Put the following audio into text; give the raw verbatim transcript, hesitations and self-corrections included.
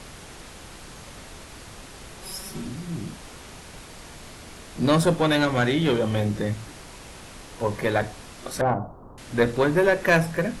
Sí. No se pone en amarillo, obviamente, porque la, o sea, después de la cáscara